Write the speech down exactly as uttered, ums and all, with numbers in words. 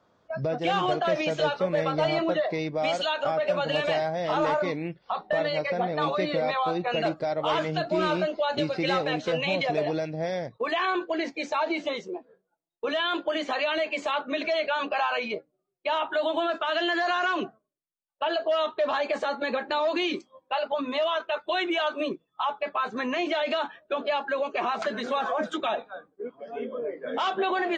बजरंग दल के सदस्यों ने यहाँ पर कई बार आतंक मचाया है, लेकिन प्रशासन ने उनके खिलाफ कोई कड़ी कार्रवाई नहीं की, इसलिए उनके हौसले बुलंद हैं। खुलेआम पुलिस की साजिश है, इसमें खुलेआम पुलिस हरियाणा के साथ मिलकर ये काम करा रही है। क्या आप लोगों को मैं पागल नजर आ रहा हूँ? कल को आपके भाई के साथ में घटना होगी, कल को मेवात का कोई भी आदमी आपके पास में नहीं जाएगा, क्योंकि आप लोगों के हाथ से विश्वास उठ चुका है। आप लोगों ने